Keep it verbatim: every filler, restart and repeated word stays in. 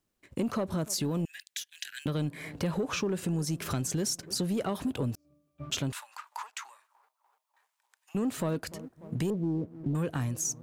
In Kooperation mit unter anderem der Hochschule für Musik Franz Liszt sowie auch mit uns, Deutschlandfunk Kultur. Nun folgt B W null eins.